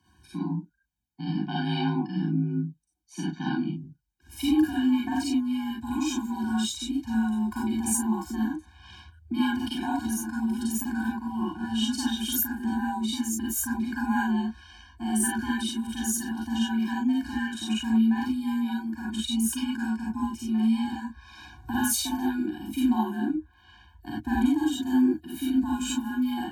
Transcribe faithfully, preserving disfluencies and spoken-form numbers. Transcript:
są badają setkami. Film, który najbardziej mnie poruszył w młodości, to Kobiety samotne. Miałam taki okres około dwudziestego roku życia, że wszystko wydawało mi się zbyt skomplikowane. Zamknęłam się wówczas z reportażami Haneke, książkami Marii Janionka, Brudzińskiego, Capote i Meyera oraz światem filmowym. Pamiętam, że ten film poruszył we mnie